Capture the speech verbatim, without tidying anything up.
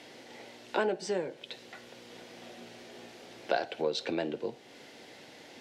unobserved. That was commendable.